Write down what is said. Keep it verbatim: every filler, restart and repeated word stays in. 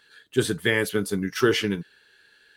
just advancements in nutrition and